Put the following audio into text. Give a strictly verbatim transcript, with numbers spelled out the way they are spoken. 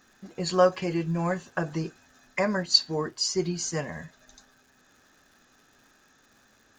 It is located north of the Amersfoort city centre.